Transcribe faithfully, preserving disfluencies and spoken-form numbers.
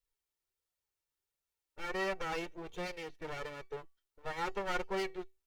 अरे भाई पूछो ही नहीं इसके बारे में, तो वहाँ तो हर कोई